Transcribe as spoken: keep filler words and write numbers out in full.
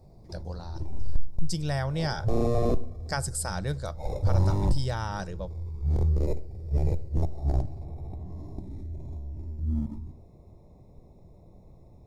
แต่โบราณจริงๆแล้วเนี่ยการศึกษาเรื่องกับภารตวิทยาหรือแบบ